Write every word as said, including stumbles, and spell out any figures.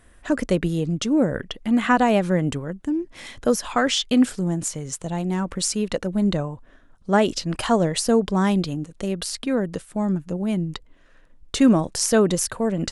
How could they be endured? And had I ever endured them? Those harsh influences that I now perceived at the window, light and colour so blinding that they obscured the form of the wind, tumult so discordant